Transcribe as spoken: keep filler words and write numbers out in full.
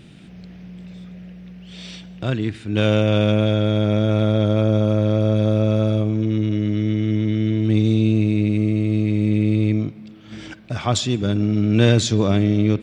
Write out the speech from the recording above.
ألف لام ميم أحسب الناس أن